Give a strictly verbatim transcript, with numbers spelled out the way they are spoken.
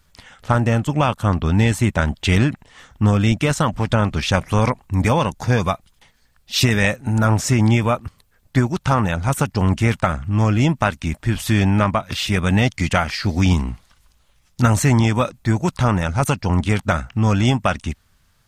Landen Zugla Kanto Nesi Dan Jil, Noli Gesan Putan to Shapsor, Dior Koba, Sheve Nangsi Niva, Dugutane Hasa Jongirta, Nolin Parki Pipsu Namba Shevane Guja Shuin. Nangsi Niva, Dugutane Hasa Jongirta, Nolin Parki